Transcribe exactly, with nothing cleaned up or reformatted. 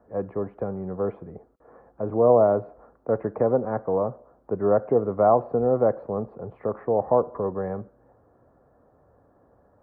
at Georgetown University, as well as Doctor Kevin Accola, the Director of the Valve Center of Excellence and Structural Heart Program